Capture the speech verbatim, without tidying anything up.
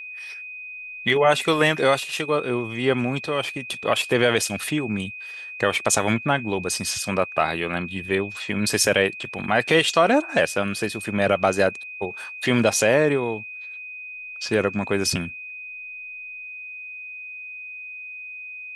Eu acho que eu lembro, eu acho que chegou, a- eu via muito, eu acho que, tipo, eu acho que teve a versão filme, que eu acho que passava muito na Globo, assim, sessão da tarde. Eu lembro de ver o filme, não sei se era, tipo, mas que a história era essa. Eu não sei se o filme era baseado, tipo, filme da série ou se era alguma coisa assim.